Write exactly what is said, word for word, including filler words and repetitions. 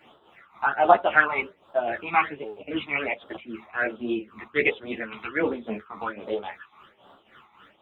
I, I'd like to highlight uh, AMAX's engineering expertise as the, the biggest reason, the real reason for going with AMAX.